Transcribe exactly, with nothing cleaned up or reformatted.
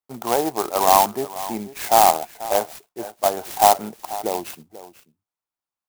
gravel around it seemed charred as if by a sudden explosion.